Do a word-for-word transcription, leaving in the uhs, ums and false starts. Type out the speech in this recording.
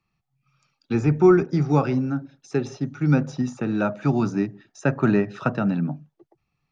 Les épaules ivoirines, celle-ci plus maties, celle-là plus rosée, s'accolaient fraternellement.